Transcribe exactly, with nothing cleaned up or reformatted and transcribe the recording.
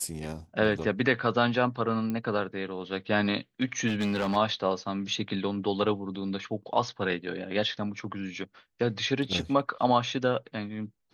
ya Evet burada. ya, bir de kazanacağın paranın ne kadar değeri olacak? Yani üç yüz bin lira maaş da alsan bir şekilde onu dolara vurduğunda çok az para ediyor ya. Gerçekten bu çok üzücü. Ya dışarı Evet. çıkmak amaçlı da yani